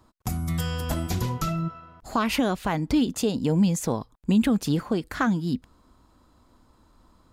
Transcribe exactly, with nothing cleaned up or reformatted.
华社反对建游民所，民众集会抗议。